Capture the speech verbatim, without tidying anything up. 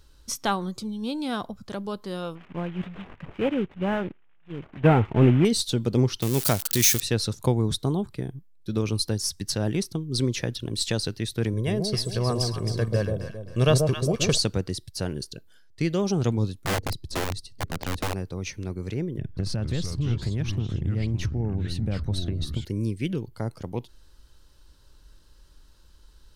стал, но тем не менее опыт работы в юридической сфере у тебя есть. Да, он есть, потому что, ну как, ты еще все софтковые установки, ты должен стать специалистом замечательным. Сейчас эта история меняется, ну, с фрилансерами и так далее. Но раз ты учишься по этой специальности, ты должен работать по этой специальности. Ты потратил на это очень много времени. Да, соответственно, конечно, я ничего у себя после института не видел, как работать.